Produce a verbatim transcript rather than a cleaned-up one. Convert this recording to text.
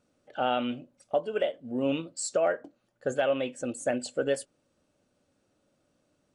Um, I'll do it at room start because that'll make some sense for this.